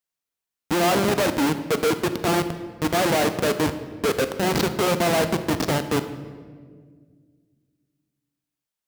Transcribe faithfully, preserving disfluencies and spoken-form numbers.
You know, I don't know about you, but there's been times in my life that the, the, the cancer in my life has been something